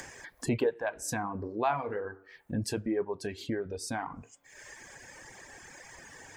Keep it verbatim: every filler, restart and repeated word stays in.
to get that sound louder and to be able to hear the sound.